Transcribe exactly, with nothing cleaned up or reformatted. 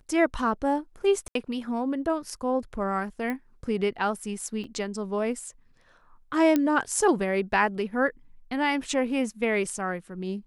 "Dear Papa, please take me home and don't scold poor Arthur," pleaded Elsie's sweet, gentle voice. "I am not so very badly hurt, and I am sure he is very sorry for me.